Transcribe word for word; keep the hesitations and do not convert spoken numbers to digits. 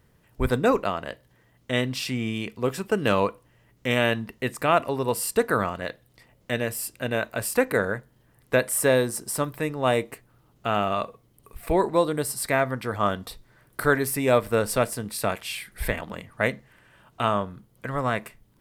with a note on it. And she looks at the note, and it's got a little sticker on it, and a, and a, a sticker that says something like uh, Fort Wilderness Scavenger Hunt, courtesy of the such and such family, right? Um, and we're like,